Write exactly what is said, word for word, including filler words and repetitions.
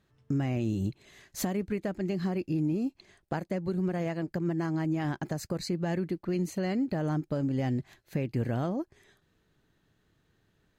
Mei. Sari berita penting hari ini, Partai Buruh merayakan kemenangannya atas kursi baru di Queensland dalam pemilihan federal.